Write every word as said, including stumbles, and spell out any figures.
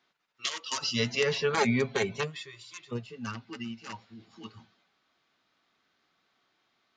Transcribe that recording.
龙头斜街是位于北京市西城区南部的一条胡同。